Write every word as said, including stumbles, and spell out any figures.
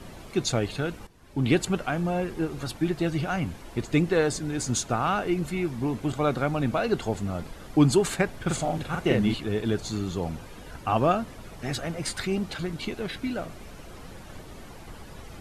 gezeigt hat. Und jetzt mit einmal, äh, was bildet der sich ein? Jetzt denkt er, er ist, ist ein Star irgendwie, bloß weil er dreimal den Ball getroffen hat. Und so fett performt hat er nicht äh, letzte Saison. Aber er ist ein extrem talentierter Spieler.